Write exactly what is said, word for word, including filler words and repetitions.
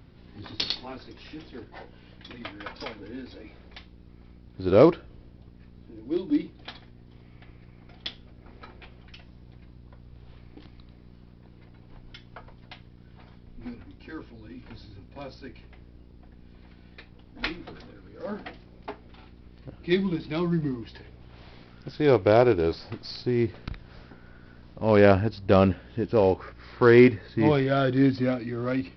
This is a classic shifter lever. That's all it is, eh? Is it out? It will be. You gotta be careful, eh? Because it's a plastic lever. There we are. Cable is now removed. Let's see how bad it is. Let's see. Oh yeah, it's done. It's all frayed. See? Oh yeah, it is. Yeah, you're right.